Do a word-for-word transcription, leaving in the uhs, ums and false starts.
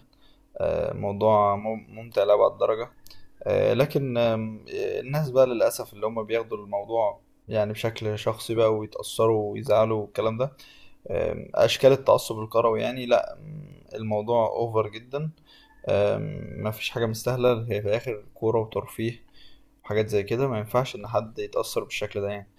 آه، موضوع مم- ممتع لأبعد درجة. آه، لكن آم، آه، الناس بقى للأسف اللي هم بياخدوا الموضوع يعني بشكل شخصي بقى ويتأثروا ويزعلوا والكلام ده. آم، أشكال التعصب الكروي يعني لأ، آم، الموضوع أوفر جدا. آم، مفيش حاجة مستاهلة، هي في الآخر كورة وترفيه وحاجات زي كده، ما ينفعش إن حد يتأثر بالشكل ده يعني.